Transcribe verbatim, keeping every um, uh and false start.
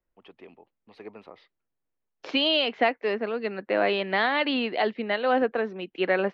mucho tiempo. No sé qué pensás. Sí, exacto, es algo que no te va a llenar y al final lo vas a transmitir a las